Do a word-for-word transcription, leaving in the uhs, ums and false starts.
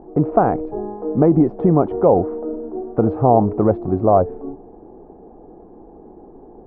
In fact, maybe it's too much golf that has harmed the rest of his life.